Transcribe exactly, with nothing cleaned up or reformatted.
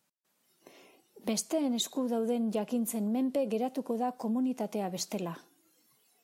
Besteen esku dauden jakintzen menpe geratuko da komunitatea bestela.